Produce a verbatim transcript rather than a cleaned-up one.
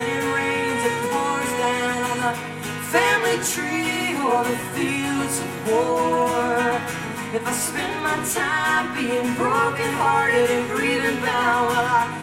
It rains, it pours down on the family tree or the fields of war. If I spend my time being broken hearted and grieving bound, well, I